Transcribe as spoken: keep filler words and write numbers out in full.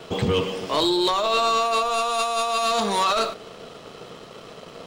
أكبر الله أكبر.